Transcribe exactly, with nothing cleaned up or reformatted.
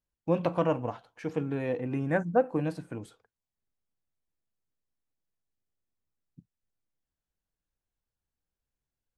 وانت قرر براحتك، شوف اللي, اللي يناسبك ويناسب فلوسك.